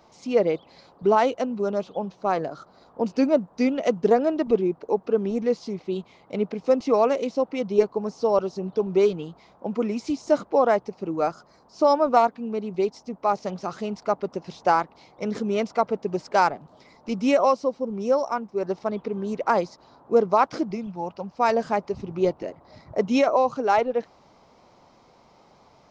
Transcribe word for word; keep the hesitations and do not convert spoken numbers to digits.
seer het, bly inwoners onveilig. Ons doen 'n dringende beroep op Premier Lesufi en die provinsiale S A P D-kommissaris in Mtombeni om polisie sigbaarheid te verhoog, samewerking met die wetstoepassingsagentskappe te versterk en gemeenskappe te beskerm. Die D A sal formeel antwoorde van die premier eis oor wat gedoen word om veiligheid te verbeter. 'n D A-geleide